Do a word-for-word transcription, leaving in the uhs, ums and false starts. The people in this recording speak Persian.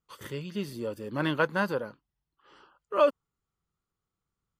خیلی زیاده، من اینقدر ندارم. راست